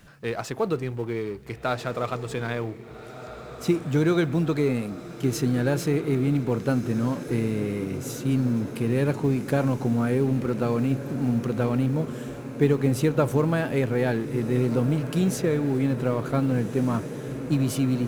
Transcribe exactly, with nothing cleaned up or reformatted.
Eh, ¿Hace cuánto tiempo que, que está ya trabajando en A E U? Sí, yo creo que el punto que, que señalase es bien importante, ¿no? Eh, sin querer adjudicarnos como A E U un protagonismo, un protagonismo, pero que en cierta forma es real. Eh, desde el dos mil quince A E U viene trabajando en el tema y visibilizando